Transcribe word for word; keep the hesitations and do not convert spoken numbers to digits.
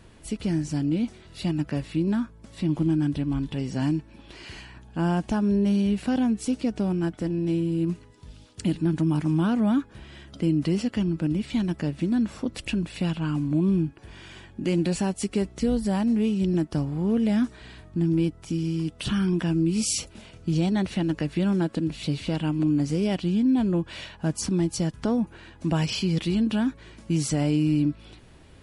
tsika n'izany hoe fianakaviana fiangonana Andriamanitra izany. Uh, tamin'ny farantsika tao anatin'ny herinandro maromaro a dia niresaka ny mbany fianakaviana ny fototry ny fiarahamonina. Dia niresantsika teo zany hoe inona daholo a no mety tranga misy iaina ny fianakaviana anatin'ny fiarahamonina izay ary inona no uh, tsy maintsy atao mba hirindra izay